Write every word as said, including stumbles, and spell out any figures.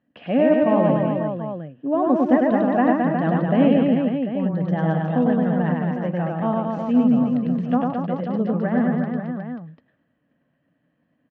Care, Polly. You almost stepped on Faster down the bank, warned Adele, pulling her back as they got off, seemed and stopped a bit to look around.